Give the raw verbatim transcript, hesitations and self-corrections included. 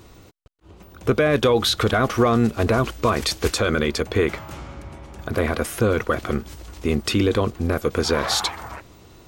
The bear dogs could outrun and outbite the Terminator pig. And they had a third weapon the Entelodont never possessed.